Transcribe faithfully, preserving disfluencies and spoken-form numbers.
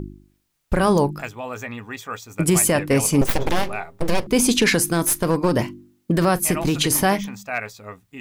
Пролог. десятое сентября две тысячи шестнадцатого года. двадцать три часа